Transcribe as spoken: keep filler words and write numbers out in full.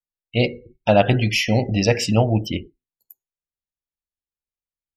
et à la réduction des accidents routiers.